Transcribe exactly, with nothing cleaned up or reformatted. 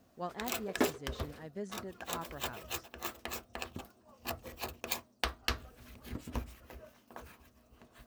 While at the exposition, I visited the Opera House.